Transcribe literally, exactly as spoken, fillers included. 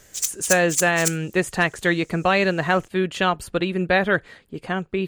Says um, this texter, you can buy it in the health food shops, but even better, you can't beat